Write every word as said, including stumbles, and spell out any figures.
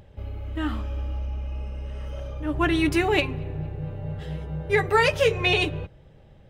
No. No, what are you doing? You're breaking me!